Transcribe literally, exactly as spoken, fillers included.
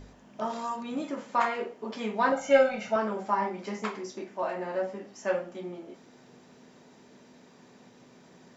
uh we need to find okay once here reach one oh five we just need to speak for another fif~ seventeen minutes